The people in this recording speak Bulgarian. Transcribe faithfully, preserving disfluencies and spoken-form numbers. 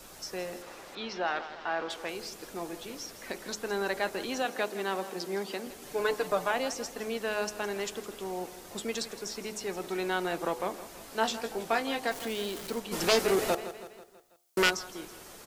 се Изар Aerospace Technologies, кръстене на реката Изар, която минава през Мюнхен. В момента Бавария се стреми да стане нещо като космическата Силициева долина на Европа. Нашата компания, както и други две германски